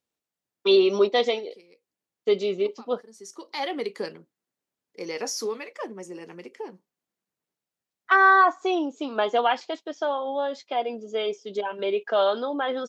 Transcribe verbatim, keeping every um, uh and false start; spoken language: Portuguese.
E muita gente... Porque você diz isso... O Papa por... Francisco era americano. Ele era sul-americano, mas ele era americano. Ah, sim, sim. Mas eu acho que as pessoas querem dizer isso de americano, mas no